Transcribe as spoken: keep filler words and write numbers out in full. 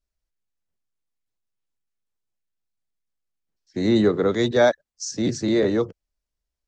Sí, yo creo que ya, sí, sí, ellos